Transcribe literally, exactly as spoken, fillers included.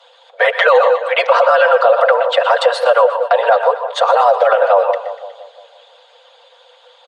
బెడ్లో విడి భాగాలను కలపడం ఎలా చేస్తారో అని నాకు చాలా ఆందోళనగా ఉంది.